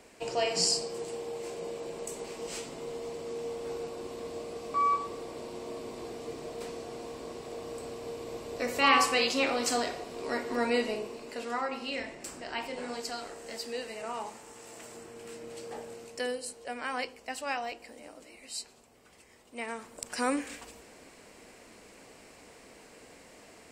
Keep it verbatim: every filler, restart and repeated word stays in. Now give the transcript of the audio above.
place. They're fast, but you can't really tell that we're, we're moving because we're already here. But I couldn't really tell it's moving at all. Those, um, I like. That's why I like Kone elevators. Now, come.